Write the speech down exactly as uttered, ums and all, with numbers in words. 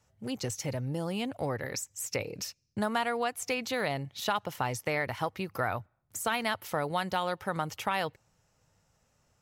We just hit a million orders stage. No matter what stage you're in, Shopify's there to help you grow. Sign up for a one dollar per month trial